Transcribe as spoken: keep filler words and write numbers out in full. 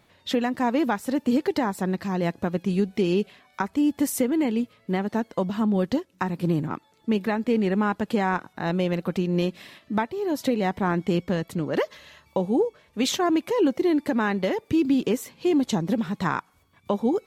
ශ්‍රී ලංකාවේ වසර තිහකට ආසන්න කාලයක් පැවති යුද්ධයේ අතීත සෙවණැලි නැවතත් ඔබ හමුවට අරගෙන එනවා. මේ ග්‍රන්ථයේ නිර්මාපකයා මේ වෙනකොට ඉන්නේ බටහිර ඕස්ට්‍රේලියා ප්‍රාන්තයේ පර්ත් නුවර. ඔහු විශ්‍රාමික ලුතිනන්ට් කමාන්ඩර් පී බී එස් හේමචන්ද්‍ර මහතා. ඔහු